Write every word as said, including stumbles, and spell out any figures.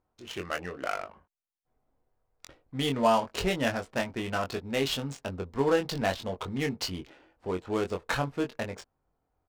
Meanwhile, Kenya has thanked the United Nations and the broader international community for its words of comfort and